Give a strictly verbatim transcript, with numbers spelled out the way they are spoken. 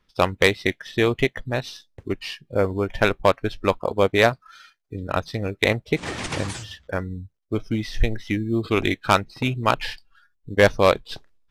some basic Zeotic mess, which uh, will teleport this block over there in a single game tick, and um, with these things you usually can't see much, therefore it's